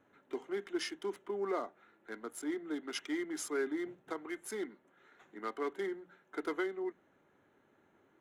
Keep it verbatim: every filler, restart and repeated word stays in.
תוכנית לשיתוף פעולה, הם מציעים למשקיעים ישראלים תמריצים. עם הפרטים כתבנו